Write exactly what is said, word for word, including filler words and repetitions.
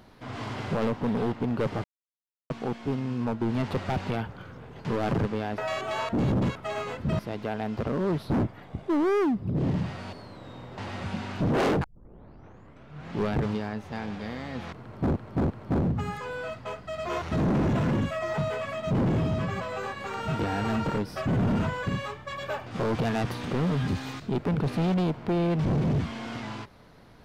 Walaupun Upin gak pakai, Upin mobilnya cepat ya, luar biasa, bisa jalan terus. Luar biasa guys. Jalan terus. Oke, let's go. Ipin kesini, Ipin.